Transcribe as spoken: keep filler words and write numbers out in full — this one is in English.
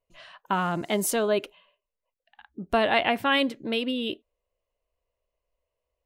Um, and so like, but I, I find maybe